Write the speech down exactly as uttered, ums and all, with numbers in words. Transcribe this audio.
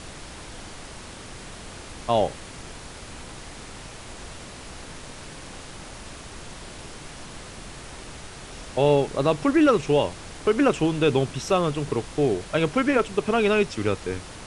Oh. 어, 아, 난 풀빌라도 좋아. 풀빌라 좋은데 너무 비싸면 좀 그렇고. 아니, 그러니까 풀빌라가 좀 더 편하긴 하겠지, 우리한테.